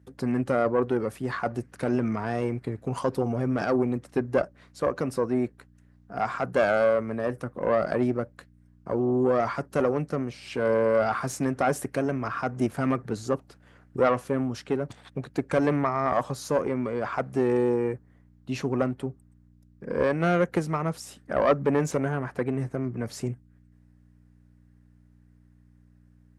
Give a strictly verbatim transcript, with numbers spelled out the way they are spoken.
ان انت برضو يبقى في حد تتكلم معاه، يمكن يكون خطوة مهمة قوي ان انت تبدأ، سواء كان صديق، آه، حد آه، من عيلتك او قريبك، او حتى لو انت مش آه، حاسس ان انت عايز تتكلم مع حد يفهمك بالظبط ويعرف فين المشكلة، ممكن تتكلم مع اخصائي، م- حد دي شغلانته. آه، ان انا اركز مع نفسي، اوقات بننسى ان احنا محتاجين نهتم بنفسينا.